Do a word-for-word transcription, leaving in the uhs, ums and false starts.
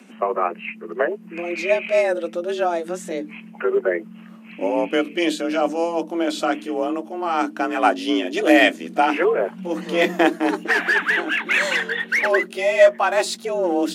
Saudades, tudo bem? Bom dia, Pedro, tudo jóia, e você? Tudo bem. Ô, Pedro Pince, eu já vou começar aqui o ano com uma caneladinha, de leve, tá? Jura? Porque... Porque parece que o